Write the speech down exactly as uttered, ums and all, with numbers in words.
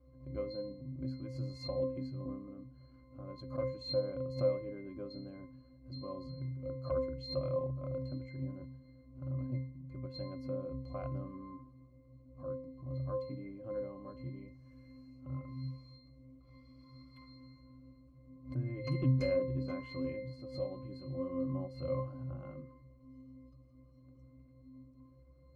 that goes in. Basically, this is a solid piece of aluminum. Uh, there's a cartridge style heater that goes in there, as well as a, a cartridge style uh, temperature unit. Um, I think people are saying it's a platinum R, what was it, R T D, one hundred ohm R T D. Um, the heated bed is actually just a solid piece of aluminum also. Um,